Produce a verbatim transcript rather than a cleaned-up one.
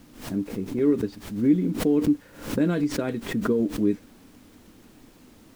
M K Hero, this is really important. Then I decided to go with